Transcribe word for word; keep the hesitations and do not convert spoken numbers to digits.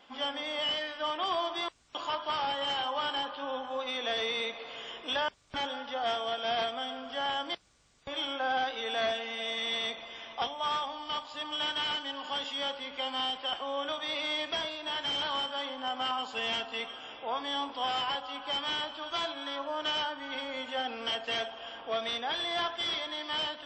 جميع الذنوب والخطايا ونتوب إليك لا ملجأ ولا منجا منك إلا إليك. اللهم اقسم لنا من خشيتك ما تحول به بيننا وبين معصيتك ومن طاعتك ما تبلغنا به جنتك ومن اليقين ما